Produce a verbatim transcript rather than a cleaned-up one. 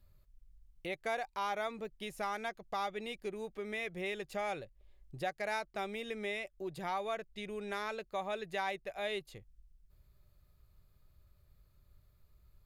एकर आरम्भ किसानक पाबनिक रूपमे भेल छल, जकरा तमिलमे उझावर तिरुनाल कहल जाइत अछि।